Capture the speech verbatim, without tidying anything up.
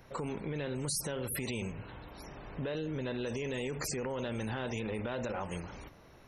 من المستغفرين بل من الذين يكثرون من هذه العبادة العظيمة.